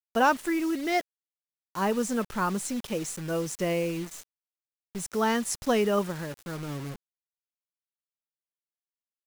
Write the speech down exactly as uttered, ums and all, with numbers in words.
but I'm free to admit I was in a promising case in those days." His glance played over her for a moment.